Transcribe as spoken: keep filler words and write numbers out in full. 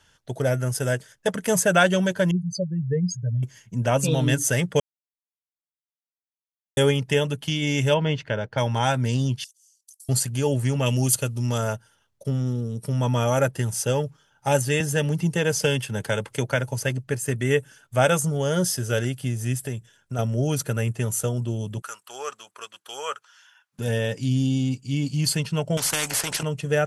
tô curado da ansiedade. Até porque a ansiedade é um mecanismo de sobrevivência também. Em dados Sim. momentos é importante. Eu entendo que realmente, cara, acalmar a mente, conseguir ouvir uma música de uma, com, com uma maior atenção, às vezes é muito interessante, né, cara? Porque o cara consegue perceber várias nuances ali que existem na música, na intenção do, do cantor, do produtor, é, e, e isso a gente não consegue se a gente não tiver